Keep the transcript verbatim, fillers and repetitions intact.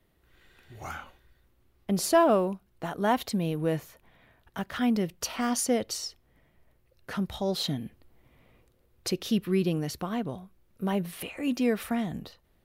Wow. And so that left me with a kind of tacit compulsion to keep reading this Bible. My very dear friend